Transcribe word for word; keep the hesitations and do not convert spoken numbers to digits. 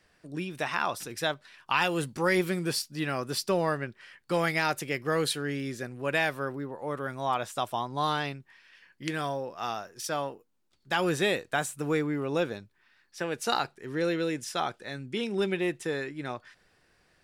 leave the house, except I was braving the, you know, the storm and going out to get groceries and whatever. We were ordering a lot of stuff online, you know, uh, so that was it. That's the way we were living. So it sucked. It really, really sucked. And being limited to, you know,